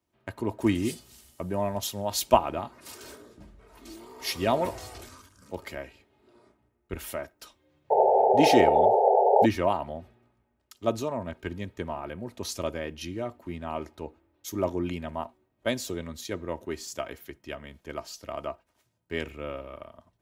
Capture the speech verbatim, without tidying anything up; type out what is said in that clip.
Eccolo qui. Abbiamo la nostra nuova spada. Uccidiamolo. Ok. Perfetto. Dicevo, dicevamo, la zona non è per niente male, molto strategica, qui in alto, sulla collina, ma penso che non sia però questa effettivamente la strada per, uh,